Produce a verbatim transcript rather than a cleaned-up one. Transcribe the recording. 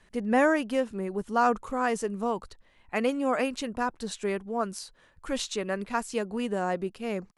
did Mary give me, with loud cries invoked, and in your ancient baptistry at once Christian and Cassia Guida I became.